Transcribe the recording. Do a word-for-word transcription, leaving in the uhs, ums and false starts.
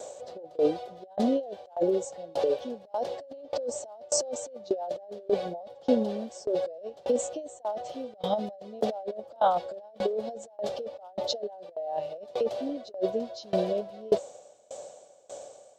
हो गई, यानी अड़तालीस घंटे की बात करें तो सात सौ से ज्यादा लोग मौत की नींद सो गए। इसके साथ ही वहां मरने वालों का आंकड़ा दो हज़ार के पार चला गया है। इतनी जल्दी चीन में भी